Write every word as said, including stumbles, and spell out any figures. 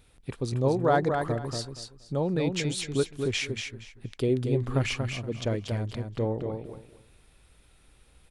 It was no ragged crevice, no nature's split fissure. It gave the impression of a gigantic doorway.